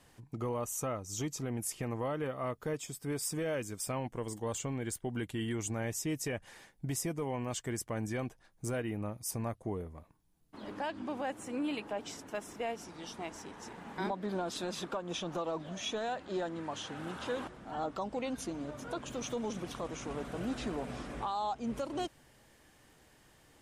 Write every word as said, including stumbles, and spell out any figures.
голоса с жителями Цхинвали о качестве связи в самопровозглашенной республике Южная Осетия беседовала наш корреспондент Зарина Санакоева. Как бы вы оценили качество связи в Южной Осетии? А? Мобильная связь, конечно, дорогущая, и они мошенничают. А конкуренции нет. Так что что может быть хорошего в этом? Ничего. А интернет...